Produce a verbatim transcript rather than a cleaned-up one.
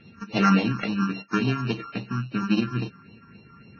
Parlament einen Befreiung betreffend den Wesen des